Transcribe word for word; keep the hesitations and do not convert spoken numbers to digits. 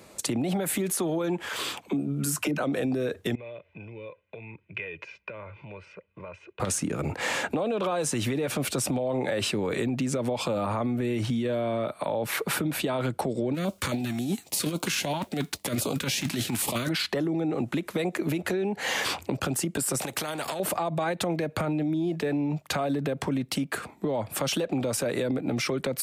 Team nicht mehr viel zu holen. Es geht am Ende immer nur um Geld. Da muss was passieren. neun Uhr dreißig, W D R fünf, das Morgenecho. In dieser Woche haben wir hier auf fünf Jahre Corona-Pandemie zurückgeschaut mit ganz unterschiedlichen Fragestellungen und Blickwinkeln. Im Prinzip ist das eine kleine Aufarbeitung der Pandemie, denn Teile der Politik ja, verschleppen das ja eher mit einem Schulterzucken